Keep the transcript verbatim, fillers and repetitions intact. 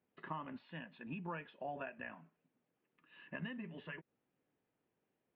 common sense. And he breaks all that down. And then people say,